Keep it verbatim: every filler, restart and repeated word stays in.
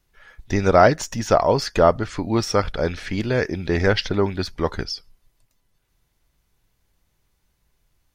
Den Reiz dieser Ausgabe verursacht ein Fehler in der Herstellung des Blockes.